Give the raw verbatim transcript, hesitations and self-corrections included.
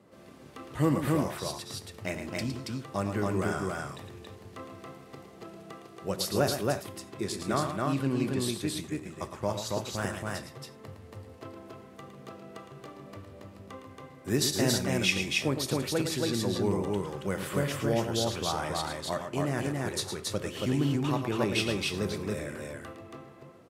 Permafrost and deep, deep underground. underground. What's left, left is not, not evenly distributed across the planet. planet. This, this animation, animation points to places, places in the world, world where fresh, fresh water, water supplies are inadequate, inadequate for the human, human population living there. there.